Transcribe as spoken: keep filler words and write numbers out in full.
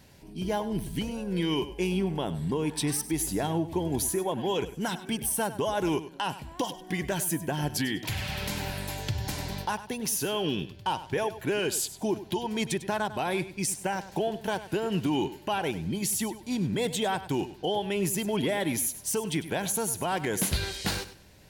E a um vinho em uma noite especial com o seu amor na Pizzadoro, a top da cidade. Atenção! A Bel Crush Curtume de Tarabai está contratando para início imediato. Homens e mulheres, são diversas vagas.